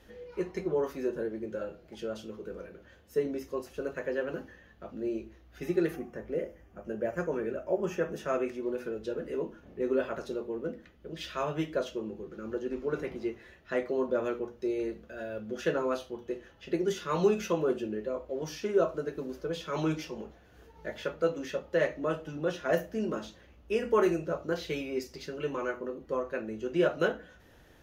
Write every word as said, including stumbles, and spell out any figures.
এর থেকে বড় ফিজিওথেরাপি কিন্তু আর কিছু আসলে হতে পারে না। সেই মিসকনসেপশনে থাকা যাবে না। আপনি ফিজিক্যালি ফিট থাকলে আপনার ব্যথা কমে গেলে অবশ্যই আপনি স্বাভাবিক জীবনে ফেরত যাবেন এবং রেগুলার হাঁটাচলা করবেন এবং স্বাভাবিক কাজকর্ম করবেন। আমরা যদি বলে থাকি যে হাই কমোড ব্যবহার করতে, বসে নামাজ পড়তে, সেটা কিন্তু সাময়িক সময়ের জন্য। এটা অবশ্যই আপনাদেরকে বুঝতে হবে সাময়িক সময়, এক সপ্তাহ, দুই সপ্তাহ, এক মাস, দুই মাস, হায়েস্ট তিন মাস। এরপরে কিন্তু আপনার সেই রেস্ট্রিকশনগুলি মানার কোনো দরকার নেই যদি আপনার